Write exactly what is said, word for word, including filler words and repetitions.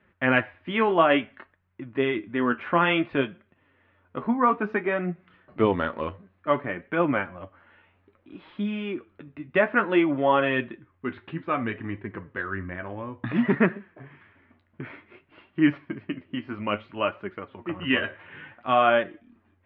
And I feel like they they were trying to... Who wrote this again? Bill Mantlo. Okay, Bill Mantlo. He definitely wanted... Which keeps on making me think of Barry Manilow. he's, he's his much less successful comic. Yeah. Uh,